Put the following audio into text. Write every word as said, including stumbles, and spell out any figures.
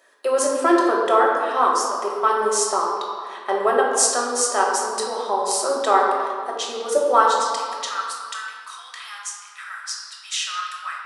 It was in front of a dark house that they finally stopped, and went up the stone steps into a hall so dark that she was obliged to take the child's dirty cold hands in hers to be sure of the way.